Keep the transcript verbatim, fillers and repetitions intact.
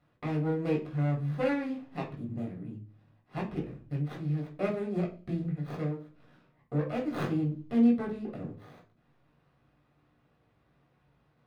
I will make her very happy, Mary, happier than she has ever yet been herself, or ever seen anybody else.